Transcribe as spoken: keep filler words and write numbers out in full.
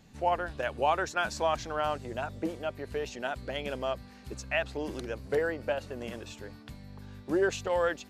water. That water's not sloshing around. You're not beating up your fish. You're not banging them up. It's absolutely the very best in the industry. Rear storage